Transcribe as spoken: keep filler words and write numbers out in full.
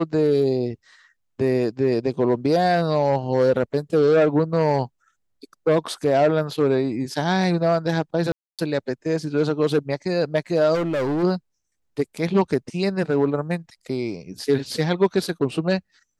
de, de, de, de colombianos o de repente veo algunos TikToks que hablan sobre, y dices, ay, una bandeja paisa se le apetece y todas esas cosas. Me ha quedado, me ha quedado la duda de qué es lo que tiene regularmente, que si, si es algo que se consume